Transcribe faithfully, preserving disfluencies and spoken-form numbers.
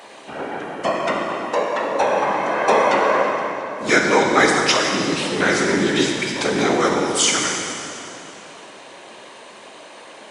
Jedną z najznaczajniejszych i najzmienniejszych pitania evolucją.